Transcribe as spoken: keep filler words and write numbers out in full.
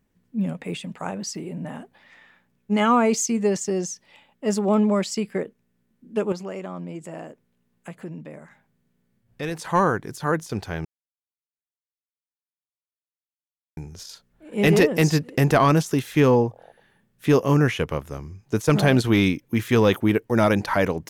you know, patient privacy in that. Now I see this as as one more secret that was laid on me that I couldn't bear. And it's hard. It's hard sometimes. It and is. to and to and to honestly feel feel ownership of them. That sometimes right. we we feel like we we're not entitled